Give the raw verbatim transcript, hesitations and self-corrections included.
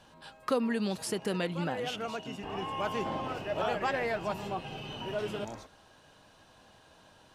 comme le montre cet homme à l'image.